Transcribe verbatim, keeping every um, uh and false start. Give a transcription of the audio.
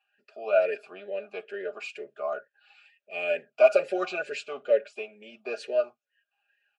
pull out a three one victory over Stuttgart. And that's unfortunate for Stuttgart because they need this one.